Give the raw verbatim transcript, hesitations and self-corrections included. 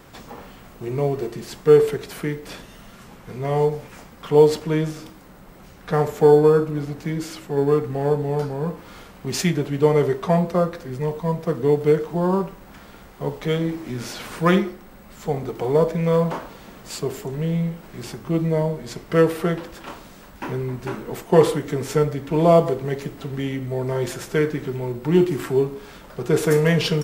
We know that it's perfect fit. And now, close please. Come forward with the teeth, forward, more, more, more. We see that we don't have a contact, there's no contact, go backward. Okay, is free from the palatinal. So for me, it's a good now, it's a perfect. And uh, of course we can send it to lab and make it to be more nice aesthetic and more beautiful. But as I mentioned,